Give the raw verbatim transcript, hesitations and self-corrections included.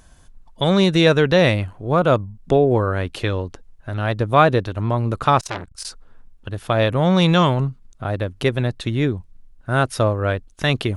Only the other day, what a boar I killed, and I divided it among the Cossacks. But if I had only known, I'd have given it to you. That's all right, thank you.